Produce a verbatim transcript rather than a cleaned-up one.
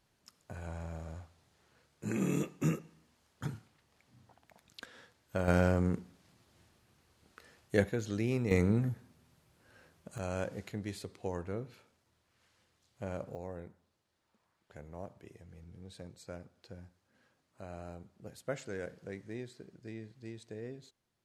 Uh, um, yeah, because leaning, uh, it can be supportive, uh, or it cannot be. I mean, in the sense that, uh, uh, especially like, like these these these days.